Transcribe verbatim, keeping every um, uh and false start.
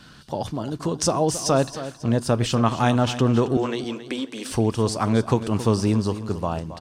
Braucht mal eine kurze Auszeit. Und jetzt habe ich schon nach einer Stunde ohne ihn Babyfotos angeguckt und vor Sehnsucht geweint.